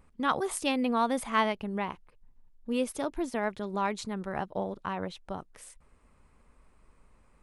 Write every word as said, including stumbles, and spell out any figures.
Notwithstanding all this havoc and wreck, we have still preserved a large number of old Irish books.